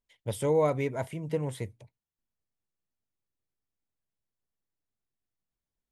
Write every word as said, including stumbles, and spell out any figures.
بس هو بيبقى فيه ميتين وستة.